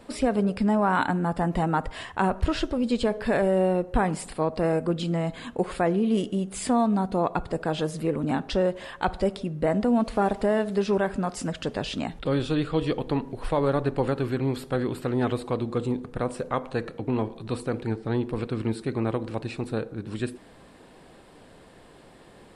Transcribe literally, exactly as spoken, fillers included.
Dyskusja wyniknęła na ten temat. A proszę powiedzieć, jak Państwo te godziny uchwalili i co na to aptekarze z Wielunia? Czy apteki będą otwarte w dyżurach nocnych, czy też nie? To jeżeli chodzi o tą uchwałę Rady Powiatu w Wieluniu w sprawie ustalenia rozkładu godzin pracy aptek ogólnodostępnych na terenie powiatu wieluńskiego na rok dwa tysiące dwudziesty.